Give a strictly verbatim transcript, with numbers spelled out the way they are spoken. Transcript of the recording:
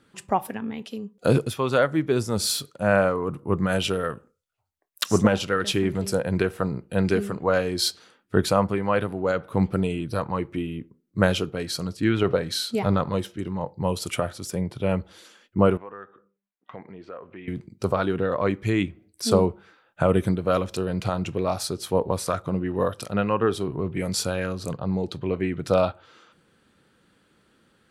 much profit I'm making. I suppose every business uh, would would measure would measure their achievements in different in different mm. ways. For example, you might have a web company that might be measured based on its user base, yeah. and that might be the mo- most attractive thing to them. You might have other companies that would be the value of their I P, so mm. how they can develop their intangible assets, what what's that going to be worth, and then others will, will be on sales and, and multiple of EBITDA.